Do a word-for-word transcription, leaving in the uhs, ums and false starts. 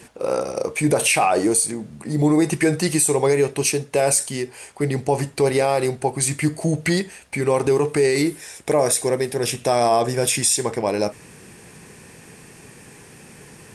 eh, più d'acciaio. I monumenti più antichi sono magari ottocenteschi, quindi un po' vittoriani, un po' così più cupi, più nord europei, però è sicuramente una città vivacissima che vale la